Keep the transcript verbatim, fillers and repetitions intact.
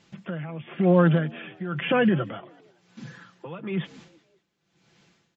the House floor that you're excited about? Well, let me